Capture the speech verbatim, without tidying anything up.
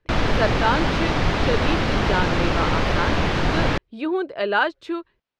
سرطان چھُ شٔدیٖد تہٕ جان لیوا آسان تہٕ یِہنٛد علاج چھُ